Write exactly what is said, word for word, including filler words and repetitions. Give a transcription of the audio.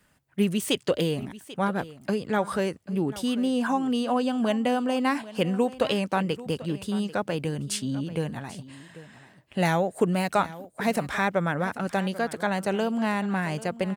รีวิสิตตัวเองว่าแบบเอ้ยเราเคยอยู่ที่นี่ห้องนี้โอ้ยังเหมือนเดิมเลยนะเห็นรูปตัวเองตอนเด็กๆอยู่ที่นี่ก็ไปเดินชี้เดินอะไรแล้วคุณแม่ก็ให้สัมภาษณ์ประมาณว่าเออตอนนี้ก็จะกำลังจะเริ่มงานใหม่จะเป็น